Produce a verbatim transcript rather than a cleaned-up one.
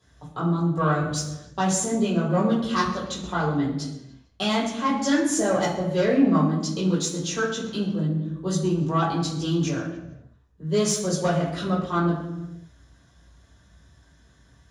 among boroughs by sending a Roman Catholic to Parliament, and had done so at the very moment in which the Church of England was being brought into danger. This was what had come upon the